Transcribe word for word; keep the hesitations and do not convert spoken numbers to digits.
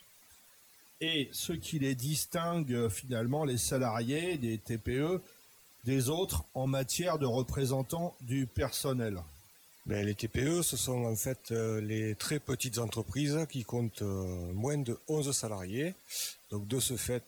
et ce qui les distingue finalement, les salariés des T P E, des autres en matière de représentants du personnel? Ben, les T P E, ce sont en fait euh, les très petites entreprises qui comptent euh, moins de onze salariés. Donc de ce fait,